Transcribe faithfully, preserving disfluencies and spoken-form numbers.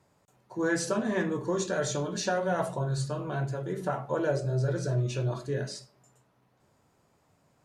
کوهستان هندوکش در شمال شرق افغانستان منطقهای فعال از نظر زمین شناختی است.